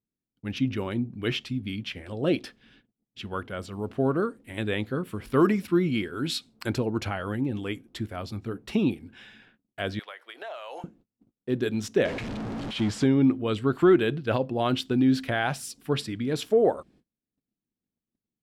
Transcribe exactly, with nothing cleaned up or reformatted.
when she joined Wish T V Channel eight. She worked as a reporter and anchor for thirty-three years until retiring in late two thousand thirteen. As you likely know, it didn't stick. She soon was recruited to help launch the newscasts for C B S four.